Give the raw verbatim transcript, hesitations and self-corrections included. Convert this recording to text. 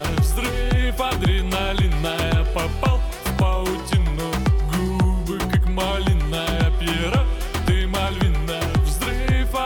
Взрыв адреналина, я попал в паутину. Губы как малина, я пьера, ты мальвина.